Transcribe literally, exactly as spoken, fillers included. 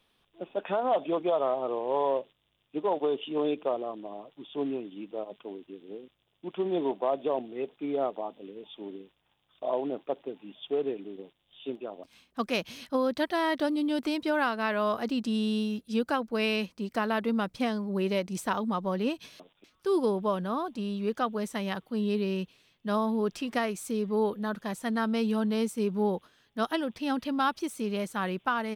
စခန်းကပြောပြတာကတော့ဒီကောက်ွယ်ရှိဝင်ကာလမှာဦးစိုးမြင့်ရေးသားထုတ်ဝေခဲ့တယ်ဦးထွန်းမြင့်ကိုဘာကြောင့်မဲပေးရပါတယ်လဲဆိုရင်စာအုပ်နဲ့ပတ်သက်ပြီးဆွဲတယ်လို့ရှင်းပြပါဟုတ်ကဲ့ဟိုဒေါက်တာဒေါ်ညိုညိုသင်းပြောတာကတော့အဲ့ဒီဒီရွေးကောက်ပွဲဒီကာလအတွင်းမှာဖြန့်ဝေတဲ့ဒီစာအုပ်မှာပေါ့လေသူ့ကိုပေါ့နော်ဒီရွေးကောက်ပွဲဆိုင်ရာအခွင့်အရေးတွေနော်ဟိုထိခိုက်စေဖို့နောက်တစ်ခါဆန္ဒမဲရောနေစေဖို့နော်အဲ့လိုထင်အောင်ထင်မှားဖြစ်စေတဲ့စာတွေပါတယ်